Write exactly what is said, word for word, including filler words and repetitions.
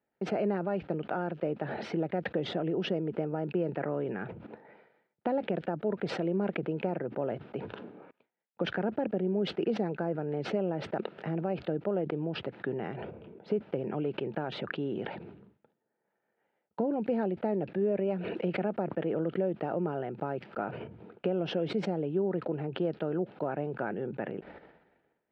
Isä enää vaihtanut aarteita, sillä kätköissä oli useimmiten vain pientä roinaa. Tällä kertaa purkissa oli Marketin kärrypoletti. Koska Raparperi muisti isän kaivanneen sellaista, hän vaihtoi poletin mustekynään. Sitten olikin taas jo kiire. Koulun piha oli täynnä pyöriä, eikä Raparperi ollut löytää omalleen paikkaa. Kello soi sisälle juuri, kun hän kietoi lukkoa renkaan ympärillä.